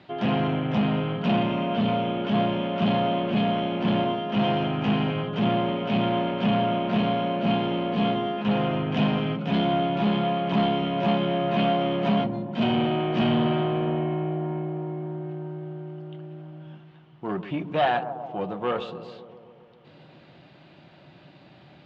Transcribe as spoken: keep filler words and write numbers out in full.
We'll repeat that for the verses.